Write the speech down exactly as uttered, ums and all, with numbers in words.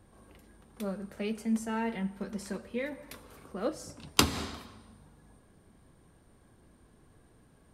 blow the plates inside and put the soap here, close.